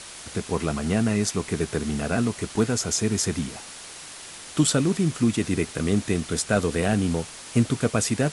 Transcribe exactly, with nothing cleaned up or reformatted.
por la mañana es lo que determinará lo que puedas hacer ese día. Tu salud influye directamente en tu estado de ánimo, en tu capacidad